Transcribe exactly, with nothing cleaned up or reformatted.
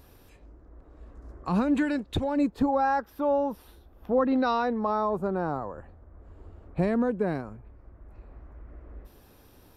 one hundred twenty-two axles, forty-nine miles an hour. Hammered down.